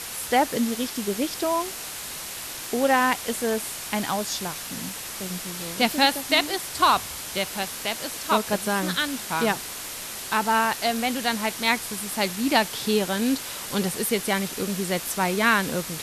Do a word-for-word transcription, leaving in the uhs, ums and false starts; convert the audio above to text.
Step in die richtige Richtung oder ist es ein Ausschlachten? So. Der First Step ist top. Der First Step ist top. Das ist ein Anfang. Ja. Aber ähm, wenn du dann halt merkst, das ist halt wiederkehrend und das ist jetzt ja nicht irgendwie seit zwei Jahren irgendwie